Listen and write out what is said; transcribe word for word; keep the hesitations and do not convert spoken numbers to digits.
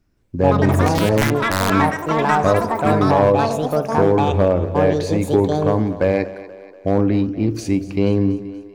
That is when her in-laws told her that she could come back only if she came